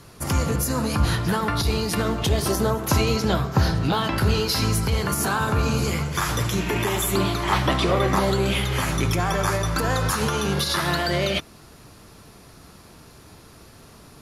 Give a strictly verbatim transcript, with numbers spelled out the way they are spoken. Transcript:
To me, no jeans, no dresses, no tees, no. My queen, she's in a sorry. They keep it busy, like you're a Nelly. You gotta rep the team, shawty.